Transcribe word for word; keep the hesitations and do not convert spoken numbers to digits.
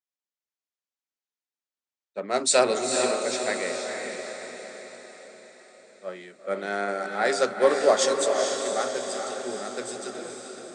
تمام، سهلة أظن دي مفيهاش حاجة يعني. طيب أنا عايزك برضو عشان صحابك يبقى عندك زيت زيتون، عندك زيت زيتون؟